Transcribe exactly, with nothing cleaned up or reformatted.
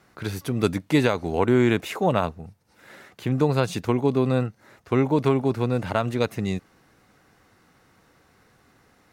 그래서 좀 더 늦게 자고 월요일에 피곤하고. 김동선 씨 돌고 도는 돌고 돌고 도는 다람쥐 같은 인